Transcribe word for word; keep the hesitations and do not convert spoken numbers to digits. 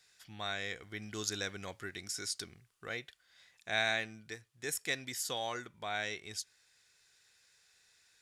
my Windows eleven operating system, right? And this can be solved by